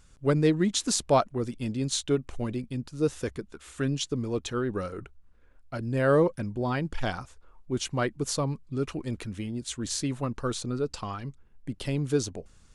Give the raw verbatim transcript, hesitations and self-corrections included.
When they reached the spot where the Indians stood pointing into the thicket that fringed the military road, a narrow and blind path, which might with some little inconvenience receive one person at a time, became visible.